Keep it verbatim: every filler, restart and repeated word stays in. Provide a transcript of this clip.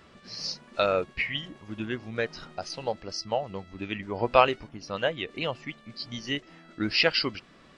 Euh, puis vous devez vous mettre à son emplacement, donc vous devez lui reparler pour qu'il s'en aille, et ensuite utiliser le cherche-objet.